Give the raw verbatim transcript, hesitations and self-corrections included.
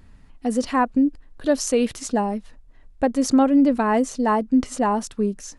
as it happened, could have saved his life, but this modern device lightened his last weeks.